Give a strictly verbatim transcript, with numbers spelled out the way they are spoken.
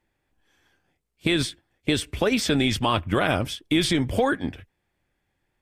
His, his place in these mock drafts is important.